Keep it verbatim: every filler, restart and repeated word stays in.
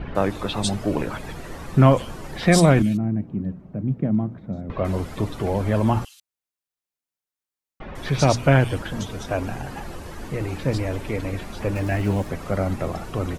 tai ykkösaamun kuulijoille? No sellainen ainakin, että Mikä maksaa, joka on ollut tuttu ohjelma. Se saa päätöksensä tänään. Eli sen jälkeen ei sitten enää Juho-Pekka Rantala toimi